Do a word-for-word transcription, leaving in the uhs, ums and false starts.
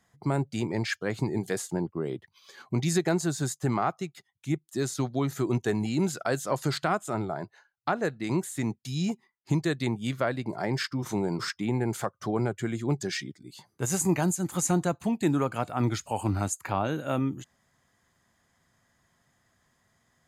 man dementsprechend Investment Grade. Und diese ganze Systematik gibt es sowohl für Unternehmens- als auch für Staatsanleihen. Allerdings sind die hinter den jeweiligen Einstufungen stehenden Faktoren natürlich unterschiedlich. Das ist ein ganz interessanter Punkt, den du da gerade angesprochen hast, Karl. Ähm